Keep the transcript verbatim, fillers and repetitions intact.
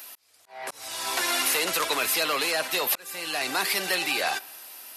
Centro Comercial Olea te ofrece la imagen del día.